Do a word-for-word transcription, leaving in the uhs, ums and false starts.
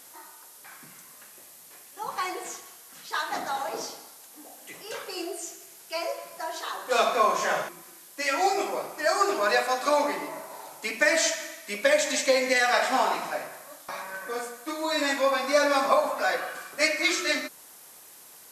Noch eins. Schaut mal, da ist. Ich bin's. Gell? Da schaut. Ja, da schau. Der Unruhe, der Unruhe, der vertrage ich nicht. Die Pest, die Pest ist gegen die Kleinigkeit. Was tue ich denn, wo wenn der nur am Hof bleibt? Das ist dem